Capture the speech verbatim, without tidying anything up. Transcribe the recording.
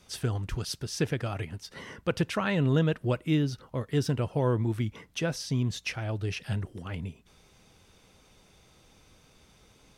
It's filmed to a specific audience, but to try and limit what is or isn't a horror movie just seems childish and whiny.